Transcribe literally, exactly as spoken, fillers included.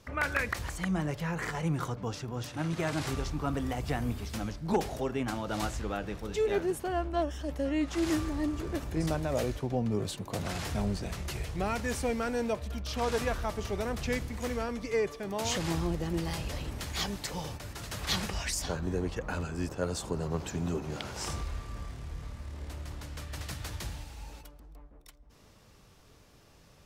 ملک اصلا این ملکه هر خری میخواد باشه باشه. من میگردم پیداش میکنم به لجن میکشونمش. گوه خورده این همه آدم اسیر رو برده خودش کرده. جون پسرم در خطره، جون من جون. ببین من نه برای تو بمب درست میکنم نه اون زنی که مرد اسمای من انداختی تو چادری از خفه شدنم کیف میکنی به من میگی اعتماد. شما آدم لیایین، هم تو هم بارسا. فهمیدم که عوضی تر از خودم هم تو این دنیا هست.